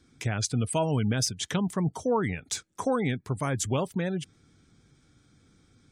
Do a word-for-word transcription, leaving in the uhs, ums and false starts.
Cast and the following message come from Corient. Corient provides wealth management.